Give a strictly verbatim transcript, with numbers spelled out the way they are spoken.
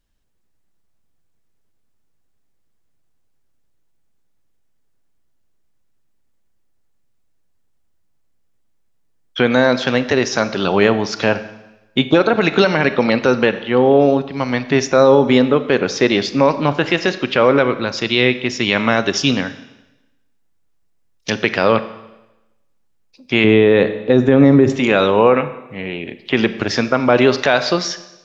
Suena, suena interesante, la voy a buscar. ¿Y qué otra película me recomiendas ver? Yo últimamente he estado viendo, pero series. No, no sé si has escuchado la, la serie que se llama The Sinner, El Pecador, que es de un investigador eh, que le presentan varios casos